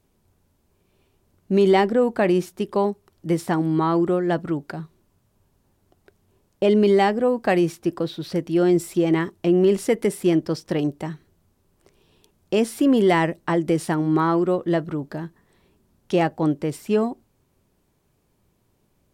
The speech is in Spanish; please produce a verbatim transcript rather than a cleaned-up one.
Milagro Eucarístico de San Mauro Labruca. El milagro eucarístico sucedió en Siena en mil setecientos treinta. Es similar al de San Mauro Labruca, que aconteció